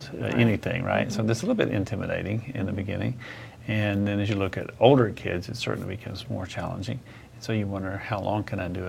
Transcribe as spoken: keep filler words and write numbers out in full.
uh, right. anything, right? Mm-hmm. So this is a little bit intimidating in the beginning. And then as you look at older kids, it certainly becomes more challenging. So you wonder, how long can I do it?